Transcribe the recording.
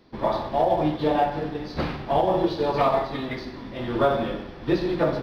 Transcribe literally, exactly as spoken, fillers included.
across all lead gen activities, all of your sales opportunities, and your revenue. This becomes